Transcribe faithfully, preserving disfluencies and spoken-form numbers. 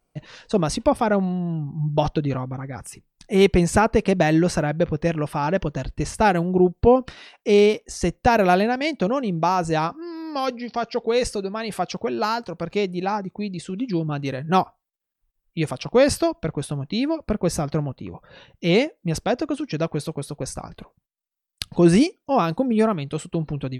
Insomma, si può fare un botto di roba, ragazzi. E pensate che bello sarebbe poterlo fare, poter testare un gruppo e settare l'allenamento non in base a mm, oggi faccio questo, domani faccio quell'altro, perché di là, di qui, di su, di giù, ma dire no, io faccio questo per questo motivo, per quest'altro motivo e mi aspetto che succeda questo, questo, quest'altro. Così ho anche un miglioramento sotto un punto di